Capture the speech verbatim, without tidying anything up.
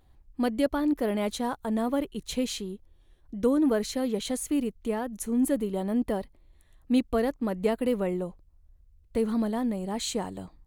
मद्यपान करण्याच्या अनावर इच्छेशी दोन वर्षं यशस्वीरित्या झुंज दिल्यानंतर मी परत मद्याकडे वळलो तेव्हा मला नैराश्य आलं.